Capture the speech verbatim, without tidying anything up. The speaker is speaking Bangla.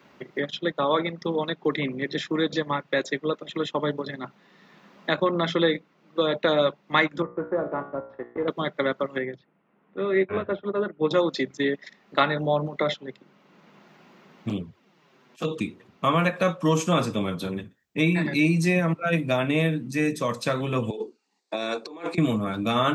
এ আসলে গাওয়া কিন্তু অনেক কঠিন। এর যে সুরের যে মার প্যাচ এগুলো তো আসলে সবাই বোঝে না। এখন আসলে একটা মাইক ধরতেছে আর গান গাচ্ছে, এরকম একটা ব্যাপার হয়ে গেছে। তো এগুলো হুম, তো আসলে তাদের বোঝা উচিত যে গানের মর্মটা আসলে কি। হুম, সত্যি। আমার একটা প্রশ্ন আছে তোমার জন্য। এই হ্যাঁ, হ্যাঁ। এই যে আমরা এই গানের যে চর্চাগুলো হোক, আহ, তোমার কি মনে হয় গান